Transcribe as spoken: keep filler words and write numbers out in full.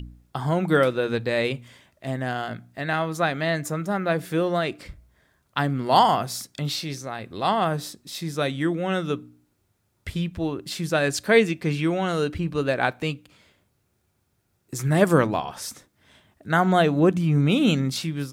a homegirl the other day, and um, and I was like, man, sometimes I feel like I'm lost. And she's like, lost? She's like, you're one of the people. She's like, it's crazy because you're one of the people that I think is never lost. And I'm like, what do you mean? She was